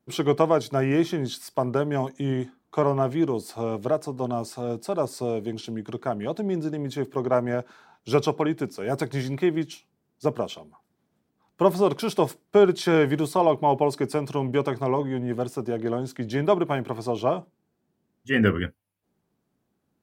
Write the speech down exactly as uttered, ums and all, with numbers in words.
przygotować na jesień z pandemią i koronawirus wraca do nas coraz większymi krokami. O tym między innymi dzisiaj w programie Rzecz o Polityce. Jacek Nizinkiewicz, zapraszam. Profesor Krzysztof Pyrć, wirusolog, Małopolskie Centrum Biotechnologii, Uniwersytet Jagielloński. Dzień dobry, panie profesorze. Dzień dobry.